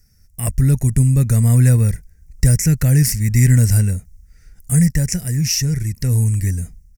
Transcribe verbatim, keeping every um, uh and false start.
आपलं कुटुंब गमावल्यावर त्याचं काळीज विदीर्ण झालं आणि त्याचं आयुष्य रितं होऊन गेलं.